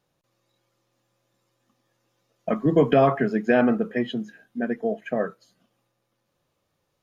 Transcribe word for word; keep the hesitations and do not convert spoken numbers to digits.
A group of doctors examine the patient's medical charts.